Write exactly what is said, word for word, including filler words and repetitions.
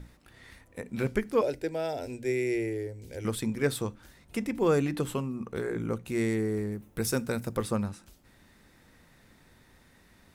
Respecto al tema de los ingresos, ¿qué tipo de delitos son eh, los que presentan estas personas?